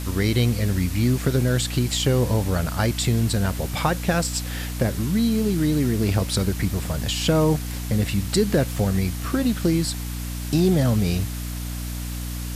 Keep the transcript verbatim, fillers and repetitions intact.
rating and review for the Nurse Keith Show over on iTunes and Apple Podcasts. That really, really, really helps other people find the show. And if you did that for me, pretty please email me